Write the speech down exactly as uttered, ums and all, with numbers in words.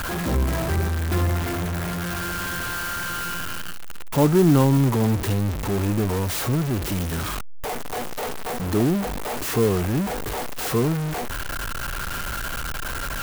Har du någon gång tänkt på hur det var förr i tiden? Då, förut, förr.